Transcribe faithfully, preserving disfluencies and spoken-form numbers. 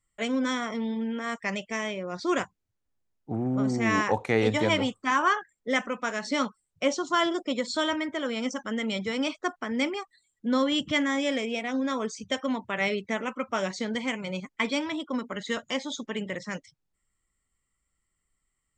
en una, en una caneca de basura. O Uh, sea, ok, ellos entiendo. evitaban la propagación. Eso fue algo que yo solamente lo vi en esa pandemia. Yo en esta pandemia no vi que a nadie le dieran una bolsita como para evitar la propagación de gérmenes. Allá en México me pareció eso súper interesante.